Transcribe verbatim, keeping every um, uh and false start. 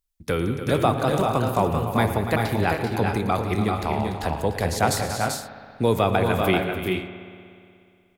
Tử đã vào cao tốc văn phòng mang phong cách Hy Lạp của công ty bảo hiểm nhân thọ thành phố Kansas, ngồi vào bàn làm việc.